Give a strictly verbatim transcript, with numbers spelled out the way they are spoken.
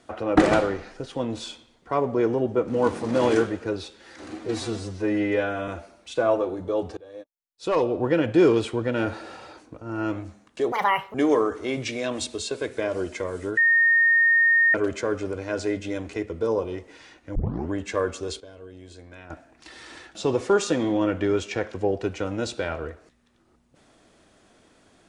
To my battery. This one's probably a little bit more familiar because this is the uh, style that we build today. So what we're going to do is we're going to um, get one of our newer A G M specific battery chargers, battery charger that has A G M capability, and we'll recharge this battery using that. So the first thing we want to do is check the voltage on this battery.